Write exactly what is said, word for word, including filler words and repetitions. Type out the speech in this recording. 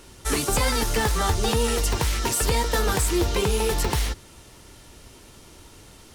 Притянет как магнит и светом ослепит.